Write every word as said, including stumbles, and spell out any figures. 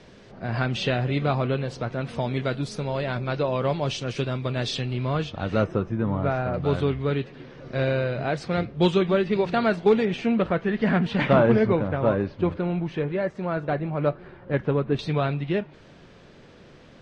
همشهری و حالا نسبتاً فامیل و دوست ما آقای احمد آرام آشنا شدم با نشر نیماژ از اساتید ما و بزرگوارید. عرض کنم بزرگوارید که گفتم از قول ایشون به خاطری که همشهریمونه گفتم، جفتمون بوشهری هستیم و از قدیم حالا ارتباط داشتیم با هم دیگه.